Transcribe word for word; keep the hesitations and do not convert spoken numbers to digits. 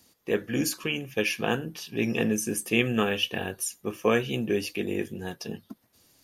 Der Bluescreen verschwand wegen eines Systemneustarts, bevor ich ihn durchgelesen hatte.